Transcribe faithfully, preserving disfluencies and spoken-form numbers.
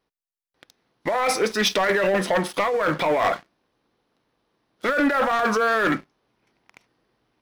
Was ist die Steigerung von Frauenpower? Rinderwahnsinn!